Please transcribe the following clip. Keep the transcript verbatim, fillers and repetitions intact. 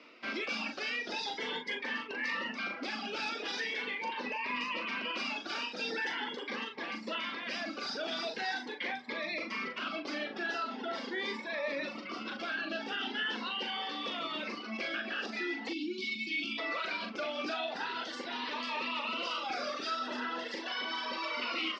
You know what I'm saying? Come on, get down there. Never learn the meaning of love. Come around the countryside. No one there to catch me. I've been drifting off the pieces. I finally found my heart. I got to do you, but I don't know how to start. I don't know how to start. I need